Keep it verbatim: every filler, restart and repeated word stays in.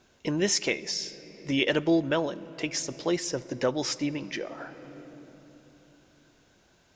In this case, the edible melon takes the place of the double steaming jar.